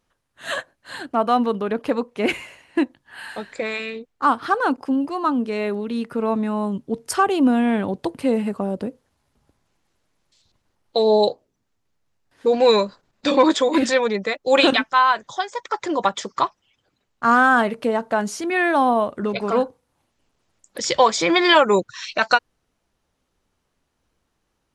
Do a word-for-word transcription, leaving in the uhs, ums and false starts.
나도 한번 노력해볼게. 오케이. 아, 하나 궁금한 게, 우리 그러면 옷차림을 어떻게 해가야 돼? 어, 너무, 너무 좋은 질문인데? 우리 약간 컨셉 같은 거 맞출까? 아, 이렇게 약간 시뮬러 약간, 룩으로? 시, 어, 시밀러 룩. 약간